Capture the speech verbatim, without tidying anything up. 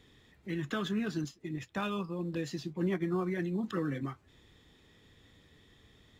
en Estados Unidos, en, en estados donde se suponía que no había ningún problema.